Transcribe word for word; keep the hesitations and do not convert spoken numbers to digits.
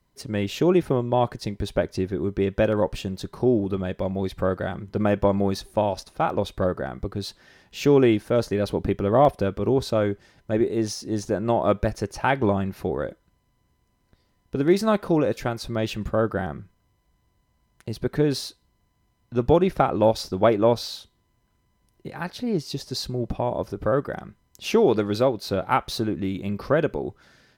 to me, surely from a marketing perspective, it would be a better option to call the Made by Moyes program the Made by Moyes Fast Fat Loss program, because surely, firstly, that's what people are after, but also maybe is is there not a better tagline for it? But the reason I call it a transformation program is because the body fat loss, the weight loss, it actually is just a small part of the program. Sure, the results are absolutely incredible.